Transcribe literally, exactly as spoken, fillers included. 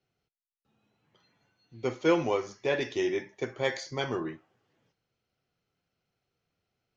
The film was dedicated to Peck's memory.